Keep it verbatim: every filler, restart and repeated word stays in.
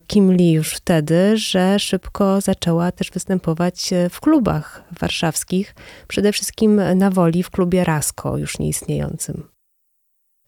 Kim Lee już wtedy, że szybko zaczęła też występować w klubach warszawskich, przede wszystkim na Woli w klubie Rasko, już nieistniejącym.